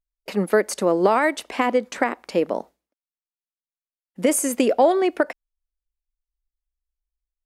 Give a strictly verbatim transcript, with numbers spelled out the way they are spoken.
converts to a large padded trap table. This is the only precaution